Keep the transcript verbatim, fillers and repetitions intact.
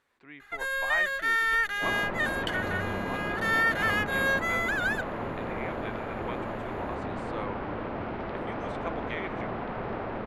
three, four, five teams will just one. And then one or two losses. So if you lose a couple games, you